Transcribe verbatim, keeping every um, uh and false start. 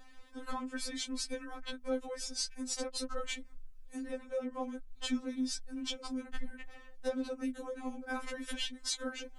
The conversation was interrupted by voices and steps approaching, and in another moment, two ladies and a gentleman appeared, evidently going home after a fishing excursion.